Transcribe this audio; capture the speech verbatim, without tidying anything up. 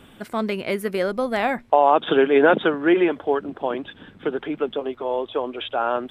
the funding is available there. Oh, absolutely, and that's a really important point for the people of Donegal to understand.